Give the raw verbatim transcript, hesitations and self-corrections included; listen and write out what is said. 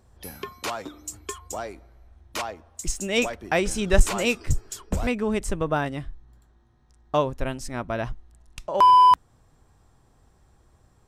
Wipe, wipe, wipe. Snake! I see the snake! Ba't may guhit sa baba niya? Oh, trans nga pala. Oh!